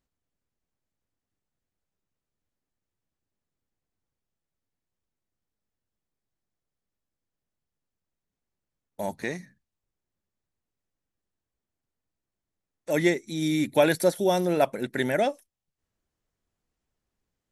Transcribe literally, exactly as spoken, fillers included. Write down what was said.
Ok. Oye, ¿y cuál estás jugando? ¿La- ¿El primero?